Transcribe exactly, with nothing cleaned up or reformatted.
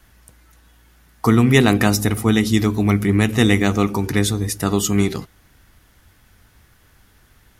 Columbia Lancaster fue elegido como el primer delegado al Congreso de Estados Unidos.